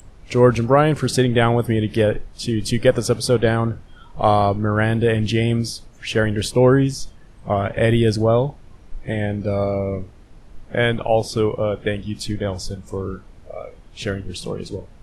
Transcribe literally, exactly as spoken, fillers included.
George and Brian for sitting down with me to get to, to get this episode down. Uh, Miranda and James for sharing their stories. Uh, Eddie as well. And uh, and also uh, thank you to Nelson for uh, sharing your story as well.